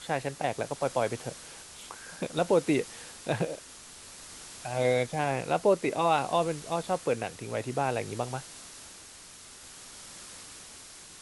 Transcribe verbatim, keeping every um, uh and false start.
ใช่ฉันแปลกแล้วก็ปล่อยๆไปเถอะแล้วปกติเออใช่แล้วปกติอ้ออะอ้อเป็นอ้อชอบเปิดหนังทิ้งไว้ที่บ้านอะไรอย่างงี้บ้างไหม